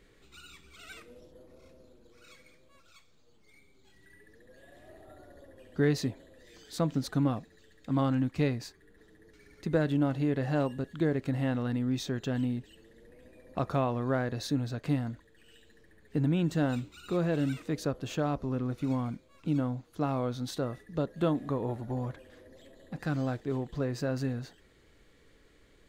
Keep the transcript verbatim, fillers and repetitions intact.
Gracie, something's come up. I'm on a new case. Too bad you're not here to help, but Gerda can handle any research I need. I'll call or write as soon as I can. In the meantime, go ahead and fix up the shop a little if you want. You know, flowers and stuff, but don't go overboard. I kinda like the old place as is.